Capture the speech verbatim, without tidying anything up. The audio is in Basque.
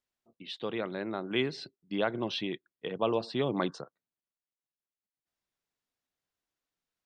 Historian lehen aldiz, diagnosi-ebaluazio emaitzak.